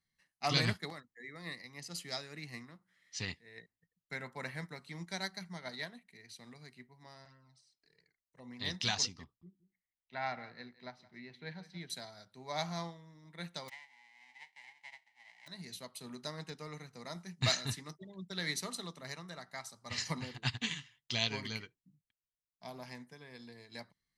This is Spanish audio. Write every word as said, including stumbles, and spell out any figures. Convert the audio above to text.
A menos Claro, que, bueno, que vivan en, en esa ciudad de origen, ¿no? sí, Eh, pero, por ejemplo, aquí un Caracas Magallanes, que son los equipos más eh, el prominentes, por clásico. decirlo así. Claro, el clásico. Y eso es así, o sea, tú vas a un restaurante y eso absolutamente todos los restaurantes, va- si no tienen un televisor, se lo trajeron de la casa para ponerlo, Claro, porque claro. a la gente le, le, le apasiona.